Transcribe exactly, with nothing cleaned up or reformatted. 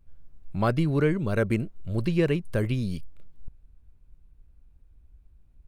மதிஉறழ் மரபின் முதியரைத் தழீஈக்